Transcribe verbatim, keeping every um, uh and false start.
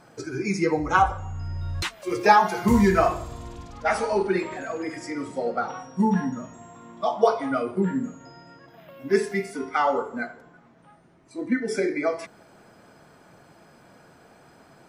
Because it's easy, everyone would have them. So it's down to who you know. That's what opening and owning casinos is all about. Who you know. Not what you know, who you know. And this speaks to the power of network. So when people say to me, oh,